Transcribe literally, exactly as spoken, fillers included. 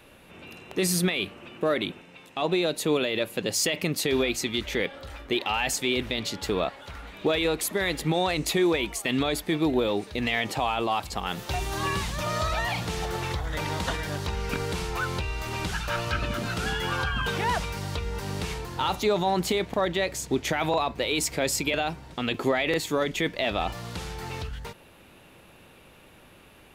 This is me, Brody. I'll be your tour leader for the second two weeks of your trip, the I S V Adventure Tour, where you'll experience more in two weeks than most people will in their entire lifetime. After your volunteer projects, we'll travel up the East Coast together on the greatest road trip ever.